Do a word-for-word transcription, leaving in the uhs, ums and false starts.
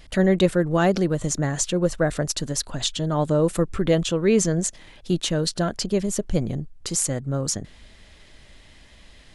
Turner differed widely with his master with reference to this question, although for prudential reasons he chose not to give his opinion to said Mosen.